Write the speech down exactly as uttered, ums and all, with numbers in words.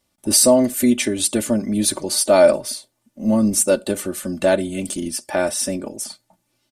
The song features different musical styles, ones that differ from Daddy Yankee's past singles.